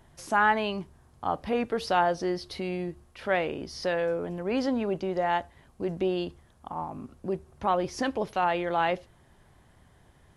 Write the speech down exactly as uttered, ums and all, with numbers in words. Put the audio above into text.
assigning uh, paper sizes to trays. So, and the reason you would do that would be, um, would probably simplify your life.